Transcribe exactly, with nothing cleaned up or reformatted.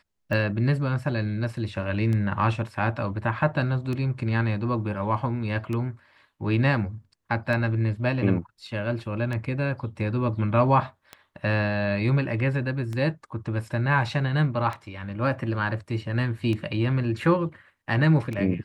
آه، بالنسبة مثلا للناس اللي شغالين عشر ساعات أو بتاع، حتى الناس دول يمكن يعني يا دوبك بيروحوا ياكلوا ويناموا. حتى أنا بالنسبة لي لما مم. كنت شغال شغلانة كده كنت يا دوبك بنروح. آه، يوم الأجازة ده بالذات كنت بستناه عشان أنام براحتي، يعني الوقت اللي معرفتش أنام فيه في أيام الشغل أنامه في مم. الأجازة.